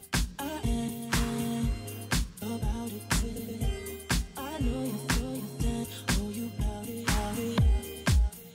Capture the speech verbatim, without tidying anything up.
I am about it. I know you feel your fan. Oh, you bout it, bout it.